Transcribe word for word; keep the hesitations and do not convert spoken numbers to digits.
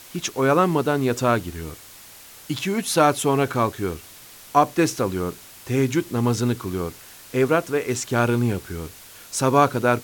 Hiç oyalanmadan yatağa giriyor. iki üç saat sonra kalkıyor. Abdest alıyor, teheccüd namazını kılıyor, evrat ve eskârını yapıyor. Sabaha kadar